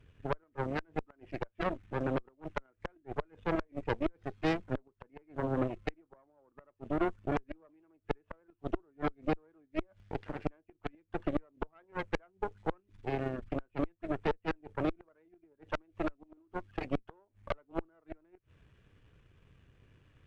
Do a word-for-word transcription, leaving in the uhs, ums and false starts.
Bueno, reuniones de planificación, donde me preguntan, alcalde, ¿cuáles son las iniciativas que usted le gustaría que con el ministerio podamos abordar a futuro? Yo les digo, a mí no me interesa ver el futuro, yo lo que quiero ver hoy día es que se financien proyectos que llevan dos años esperando con el financiamiento que ustedes tienen disponible para ellos, que derechamente en algún minuto se quitó a la comuna de Río Negro.